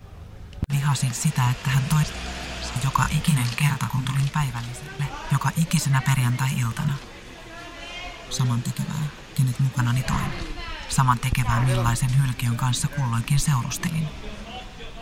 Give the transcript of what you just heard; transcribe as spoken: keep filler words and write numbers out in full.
Vihasin sitä, että hän toisti joka ikinen kerta, kun tulin päivälliselle, joka ikisenä perjantai-iltana. Saman tekevää, kenet mukanani toin. Saman tekevää, millaisen hylkiön kanssa kulloinkin seurustelin.